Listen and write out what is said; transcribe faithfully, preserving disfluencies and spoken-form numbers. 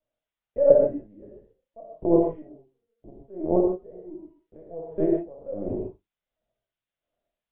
Quero dizer, aposto, o Senhor tem preconceito contra mim.